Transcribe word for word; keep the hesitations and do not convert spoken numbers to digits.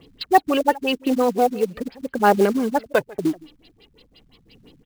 पुलकेशिनोः युद्धस्य कारणं न स्पष्टम्।